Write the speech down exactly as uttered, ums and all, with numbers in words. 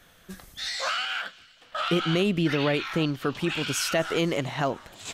It may be the right thing for people to step in and help.